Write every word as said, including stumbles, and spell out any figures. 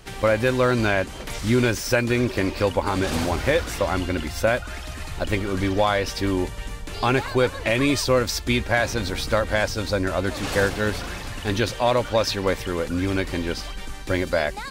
But I did learn that Yuna's sending can kill Bahamut in one hit, so I'm going to be set. I think it would be wise to unequip any sort of speed passives or start passives on your other two characters and just auto plus your way through it, and Yuna can just bring it back.